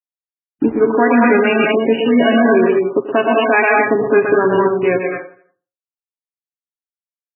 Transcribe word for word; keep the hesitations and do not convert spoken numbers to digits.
These recordings remain officially unreleased, but several tracks have been posted on the